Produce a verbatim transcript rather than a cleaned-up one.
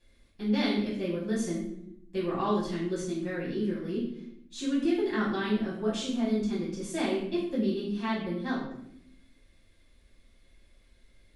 And then, if they would listen, they were all the time listening very eagerly, she would give an outline of what she had intended to say if the meeting had been held.